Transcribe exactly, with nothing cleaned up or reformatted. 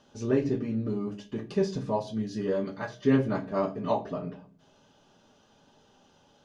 has later been moved to Kistefos Museum at Jevnaker in Uppland.